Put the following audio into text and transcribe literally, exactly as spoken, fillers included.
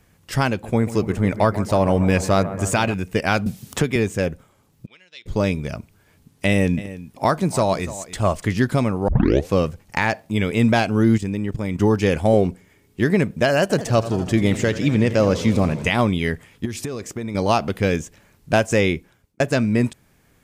trying to coin flip between Arkansas and Ole Miss. So I decided to th- I took it and said, when are they playing them? And, and Arkansas, Arkansas is, is tough because you're coming right off of at you know in Baton Rouge, and then you're playing Georgia at home. You're gonna that, that's a tough little two game stretch. Even if L S U's on a down year, you're still expending a lot because that's a that's a mental.